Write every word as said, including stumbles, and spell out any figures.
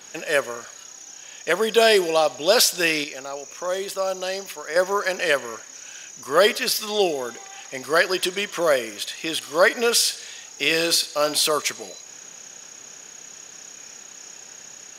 and ever. Every day will I bless thee, and I will praise thy name forever and ever. Great is the Lord, and greatly to be praised. His greatness is unsearchable.